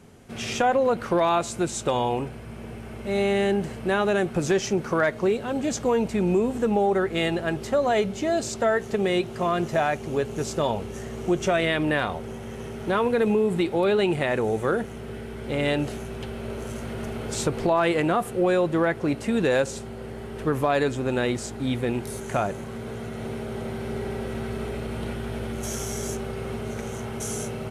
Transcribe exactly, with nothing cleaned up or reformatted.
Shuttle across the stone, and now that I'm positioned correctly, I'm just going to move the motor in until I just start to make contact with the stone, which I am now. Now I'm going to move the oiling head over and supply enough oil directly to this to provide us with a nice even cut.